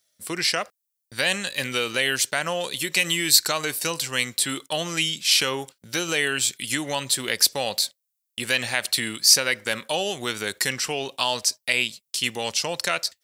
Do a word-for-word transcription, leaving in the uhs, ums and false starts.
Photoshop. Then in the layers panel, you can use color filtering to only show the layers you want to export. You then have to select them all with the control alt A keyboard shortcut